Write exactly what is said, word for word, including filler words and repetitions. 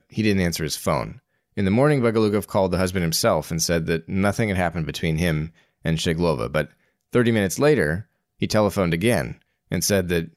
he didn't answer his phone. In the morning, Boголюбов called the husband himself and said that nothing had happened between him and Szczeglova. But thirty minutes later, he telephoned again and said that